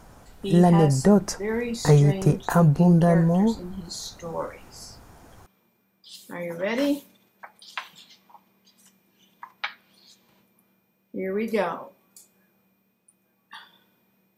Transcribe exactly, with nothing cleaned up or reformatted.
L'anecdote a été abondamment. Are you ready? Here we go.